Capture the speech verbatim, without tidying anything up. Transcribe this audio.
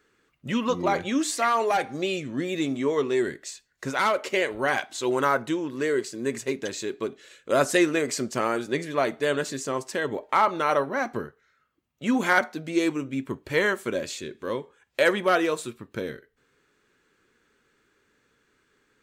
You look yeah. like, you sound like me reading your lyrics. Because I can't rap. So when I do lyrics, and niggas hate that shit, but when I say lyrics sometimes, niggas be like, damn, that shit sounds terrible. I'm not a rapper. You have to be able to be prepared for that shit, bro. Everybody else is prepared.